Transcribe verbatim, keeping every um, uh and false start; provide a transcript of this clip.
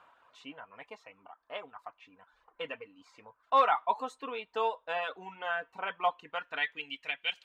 faccina, non è che sembra, è una faccina ed è bellissimo. Ora ho costruito eh, un tre blocchi per tre, quindi tre per